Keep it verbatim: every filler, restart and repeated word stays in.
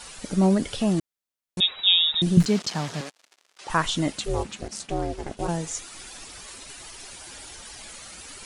But the moment came, and he did tell her, passionate, tumultuous story that it was.